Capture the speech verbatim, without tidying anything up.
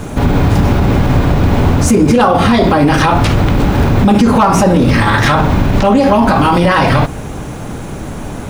สิ่งที่เราให้ไปนะครับมันคือความเสน่หาครับเราเรียกร้องกลับมาไม่ได้ครับ